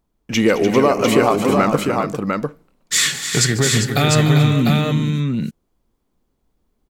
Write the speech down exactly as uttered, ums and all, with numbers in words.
Did you get over you that? Get if you have to remember, if you have to remember. That's a good question. That's a good question. Um, um,